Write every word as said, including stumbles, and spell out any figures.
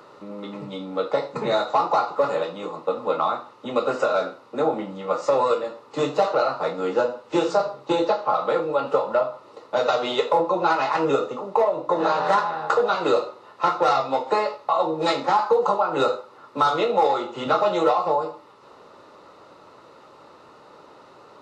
Mình nhìn một cách thoáng qua thì có thể là như Hoàng Tuấn vừa nói, nhưng mà tôi sợ là nếu mà mình nhìn vào sâu hơn ấy, chưa chắc là phải người dân, chưa chắc chưa chắc phải mấy ông ăn trộm đâu. À, tại vì ông công an này ăn được thì cũng có ông công an khác không ăn được, hoặc là một cái ông ngành khác cũng không ăn được, mà miếng mồi thì nó có nhiêu đó thôi.